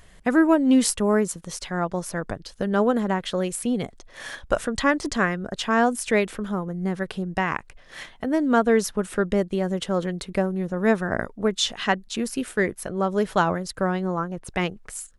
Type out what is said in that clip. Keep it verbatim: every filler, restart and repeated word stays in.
Everyone knew stories of this terrible serpent, though no one had actually seen it. But from time to time, a child strayed from home and never came back. And then mothers would forbid the other children to go near the river, which had juicy fruits and lovely flowers growing along its banks.